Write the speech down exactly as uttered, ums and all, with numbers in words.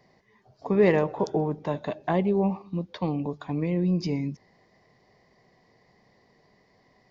kubera ko ubutaka ari wo mutungo kamere w'ingenzi